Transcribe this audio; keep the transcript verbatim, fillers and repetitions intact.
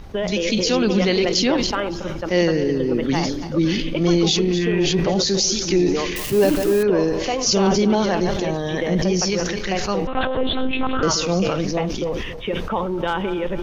L'écriture, le goût de la lecture, euh, oui, oui, mais je, je pense aussi que peu à peu, euh, si on démarre avec un, un désir très très fort, par exemple,